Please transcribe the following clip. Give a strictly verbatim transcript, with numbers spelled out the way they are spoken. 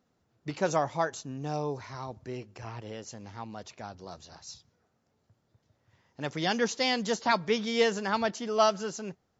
Because our hearts know how big God is and how much God loves us. And if we understand just how big He is and how much He loves us and